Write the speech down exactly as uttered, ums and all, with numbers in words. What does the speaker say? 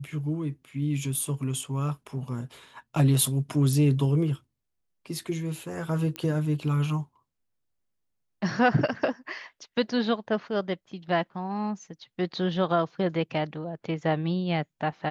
bureau et puis je sors le soir pour euh, aller se reposer et dormir. Qu'est-ce que je vais faire avec, avec l'argent? Tu peux toujours t'offrir des petites vacances, tu peux toujours offrir des cadeaux à tes amis, à ta